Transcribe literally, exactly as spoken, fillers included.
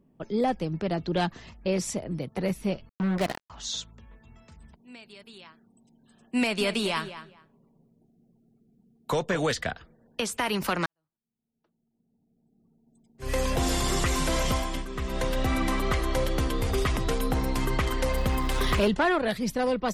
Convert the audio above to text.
La temperatura es de trece grados. Mediodía. Mediodía. COPE Huesca. Estar informado. El paro registrado el pasado